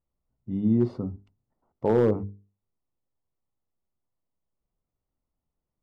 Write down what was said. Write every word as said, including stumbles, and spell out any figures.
Isso. Pô,